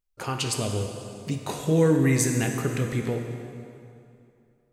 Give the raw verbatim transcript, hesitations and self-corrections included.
conscious level, the core reason that crypto people